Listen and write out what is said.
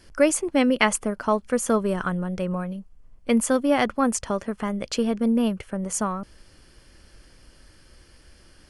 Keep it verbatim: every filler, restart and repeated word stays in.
Grace and Mammy Esther called for Sylvia on Monday morning, and Sylvia at once told her friend that she had been named from the song.